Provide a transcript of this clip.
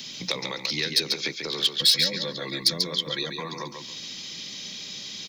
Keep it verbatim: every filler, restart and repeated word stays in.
del maquillatge d'efectes especials a realitzar les variables del